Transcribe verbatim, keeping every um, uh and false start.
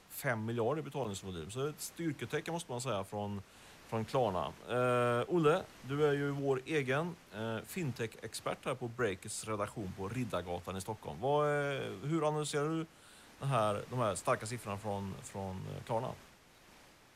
fem miljarder i betalningsvolym. Så ett styrketecken måste man säga från, från Klarna. Eh, Olle, du är ju vår egen eh, fintech-expert här på Breakers redaktion på Riddargatan i Stockholm. Vad, eh, hur analyserar du den här, de här starka siffrorna från, från Klarna?